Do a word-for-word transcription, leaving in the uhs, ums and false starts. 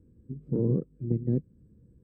for a minute